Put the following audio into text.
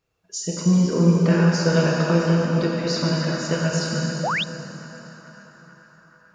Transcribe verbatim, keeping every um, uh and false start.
Cette mise au mitard serait la troisième depuis son incarcération.